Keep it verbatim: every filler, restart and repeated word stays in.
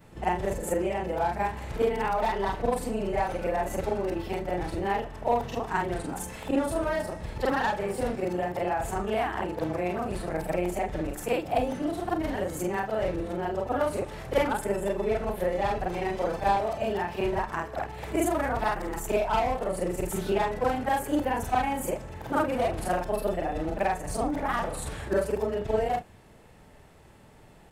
Antes se dieran de baja, tienen ahora la posibilidad de quedarse como dirigente nacional ocho años más. Y no solo eso, llama la atención que durante la asamblea Alito Moreno hizo referencia al Pemex-Gate e incluso también al asesinato de Luis Donaldo Colosio, temas que desde el gobierno federal también han colocado en la agenda actual. Dice Moreno Cárdenas que a otros se les exigirán cuentas y transparencia. No olvidemos al apóstol de la democracia, son raros los que con el poder